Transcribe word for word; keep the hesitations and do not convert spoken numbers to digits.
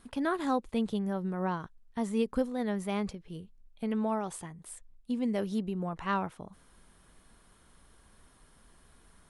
I cannot help thinking of Marat as the equivalent of Xantippe in a moral sense, even though he be more powerful.